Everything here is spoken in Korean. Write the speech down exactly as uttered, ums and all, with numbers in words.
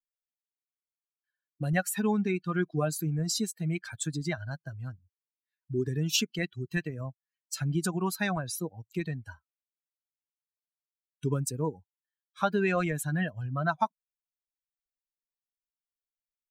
만약 새로운 데이터를 구할 수 있는 시스템이 갖춰지지 않았다면 모델은 쉽게 도태되어 장기적으로 사용할 수 없게 된다. 두 번째로, 하드웨어 예산을 얼마나 확